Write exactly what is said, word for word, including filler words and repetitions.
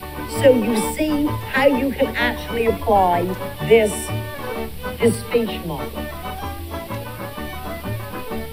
So you see how you can actually apply this, this speech model.